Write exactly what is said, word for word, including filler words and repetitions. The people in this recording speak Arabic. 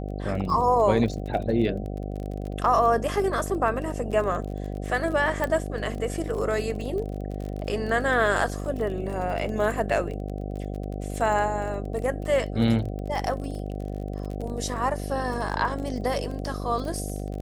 عن قضايا اه نفسي تحققيها. اه اه دي حاجة انا اصلا بعملها في الجامعة. فانا بقى هدف من اهدافي القريبين ان انا ادخل ال- المعهد قوي. فبجد امم متحمسة قوي ومش عارفة اعمل ده امتى خالص.